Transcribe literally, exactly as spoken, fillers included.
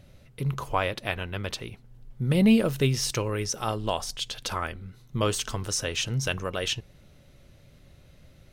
in quiet anonymity. Many of these stories are lost to time. Most conversations and relationships